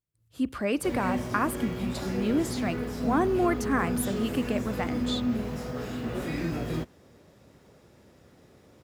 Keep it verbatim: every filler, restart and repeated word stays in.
He prayed to God, asking him to renew his strength one more time so he could get revenge.